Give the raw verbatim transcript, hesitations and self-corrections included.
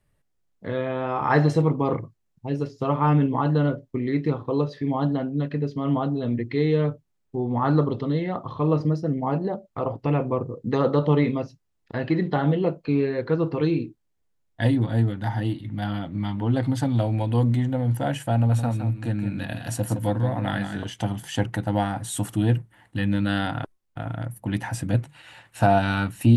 آه عايز اسافر بره. عايز الصراحه اعمل معادله. انا في كليتي هخلص في معادله عندنا كده اسمها المعادله الامريكيه ومعادله بريطانيه. اخلص مثلا المعادله اروح طالع بره. ده ده طريق مثلا. اكيد انت عامل لك كذا طريق. ايوه ايوه، ده حقيقي. ما ما بقول لك مثلا لو موضوع الجيش ده ما ينفعش، فانا مثلا ممكن اسافر بره. انا عايز اشتغل في شركه تبع السوفت وير، لان انا آه، في كليه حاسبات. ففي